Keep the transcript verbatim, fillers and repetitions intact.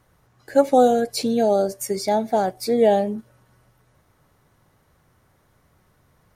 可否请有此想法之人